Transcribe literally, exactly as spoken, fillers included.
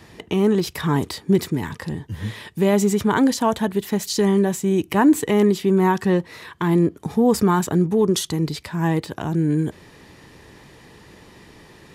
Ähnlichkeit mit Merkel. Mhm. Wer sie sich mal angeschaut hat, wird feststellen, dass sie ganz ähnlich wie Merkel ein hohes Maß an Bodenständigkeit, an